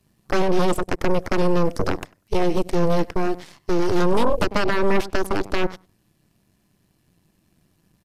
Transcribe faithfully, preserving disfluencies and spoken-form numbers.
olyan helyzetek, amikor én nem tudok hitel nélkül jönni, de például most azért a